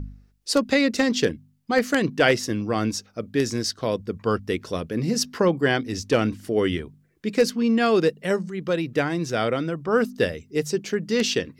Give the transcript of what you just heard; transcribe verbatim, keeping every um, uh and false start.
So pay attention. My friend Dyson runs a business called The Birthday Club, and his program is done for you because we know that everybody dines out on their birthday. It's a tradition.